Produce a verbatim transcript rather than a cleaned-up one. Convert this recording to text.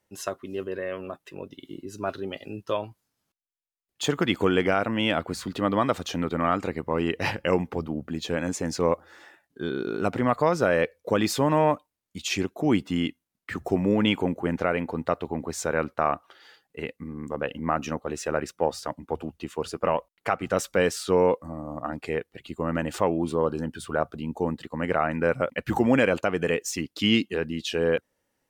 quindi avere un attimo di smarrimento. Cerco di collegarmi a quest'ultima domanda facendotene un'altra che poi è un po' duplice, nel senso, la prima cosa è quali sono i circuiti più comuni con cui entrare in contatto con questa realtà? E mh, vabbè, immagino quale sia la risposta, un po' tutti forse, però capita spesso, uh, anche per chi come me ne fa uso, ad esempio sulle app di incontri come Grindr, è più comune in realtà vedere sì chi eh, dice